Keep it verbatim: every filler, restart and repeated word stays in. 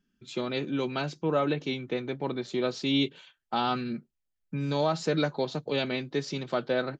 lo más probable es que intente, por decirlo así, um, no hacer las cosas, obviamente, sin falta de